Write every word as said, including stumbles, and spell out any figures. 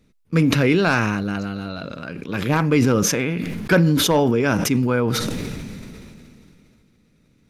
Mình thấy là là là là là, là, là Gam bây giờ sẽ cân so với cả Team Wales.